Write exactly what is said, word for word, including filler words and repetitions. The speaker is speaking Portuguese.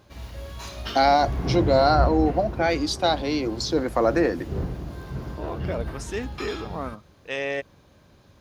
a jogar o Honkai Star Rail. Você já ouviu falar dele? Ó, cara, com certeza, mano.